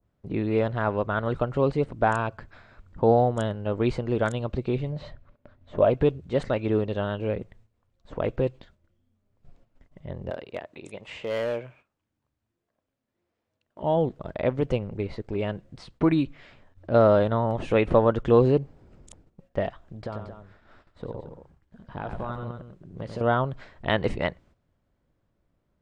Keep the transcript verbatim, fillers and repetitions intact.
You even have uh, manual controls here for back, home, and uh, recently running applications. Swipe it just like you do it on Android. Swipe it, and uh, yeah, you can share all uh, everything basically, and it's pretty uh, you know straightforward to close it. There, done. done. So have fun, mess around, and if and